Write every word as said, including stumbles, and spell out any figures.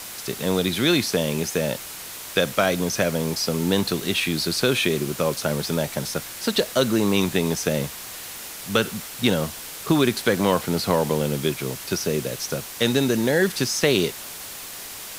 And what he's really saying is that that Biden is having some mental issues associated with Alzheimer's and that kind of stuff. Such an ugly, mean thing to say. But, you know, who would expect more from this horrible individual to say that stuff? And then the nerve to say it